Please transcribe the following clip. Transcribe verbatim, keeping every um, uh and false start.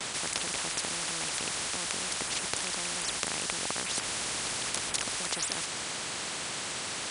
which is a